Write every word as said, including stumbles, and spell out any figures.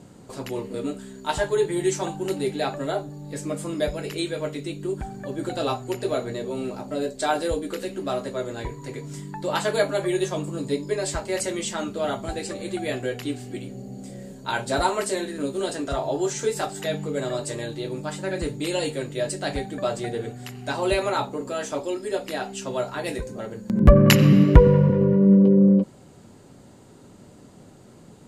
কথা বলবো এবং আশা করি ভিডিওটি সম্পূর্ণ দেখলে আপনারা স্মার্টফোন ব্যাপারে এই ব্যাপারটিতে একটু অভিজ্ঞতা লাভ করতে পারবেন এবং আপনাদের চার্জের অভিজ্ঞতা একটু বাড়াতে পারবেন আগের থেকে। তো আশা করি আপনারা ভিডিওটি সম্পূর্ণ দেখবেন। আর সাথে আছে আমি শান্ত, আর আপনারা দেখছেন এটিভি অ্যান্ড্রয়েড টিপস ভিডিও। আর যারা আমার চ্যানেলটিতে নতুন আছেন তারা অবশ্যই সাবস্ক্রাইব করবেন আমার চ্যানেলটি এবং পাশে থাকা যে বেল আইকনটি আছে তাকে একটু বাজিয়ে দেবেন, তাহলে আমার আপলোড করা সকল ভিডিও আপনি সবার আগে দেখতে পারবেন।